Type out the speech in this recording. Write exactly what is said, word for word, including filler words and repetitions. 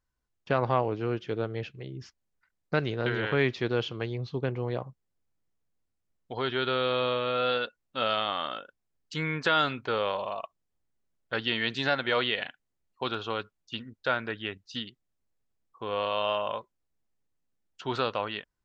这样的话我就会觉得没什么意思。那你呢？你对，会觉得什么因素更重要？我会觉得呃，精湛的呃演员精湛的表演，或者说精湛的演技和出色的导演。